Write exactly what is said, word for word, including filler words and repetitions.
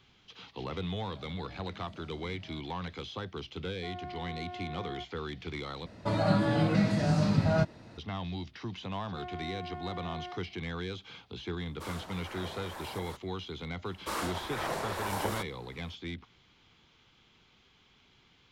Eleven more of them were helicoptered away to Larnaca, Cyprus today to join eighteen others ferried to the island. Has now moved troops and armor to the edge of Lebanon's Christian areas. The Syrian defense minister says the show of force is an effort to assist President Gemayel against the